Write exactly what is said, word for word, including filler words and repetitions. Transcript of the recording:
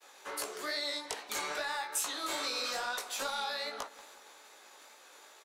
to bring you back to me. I've tried.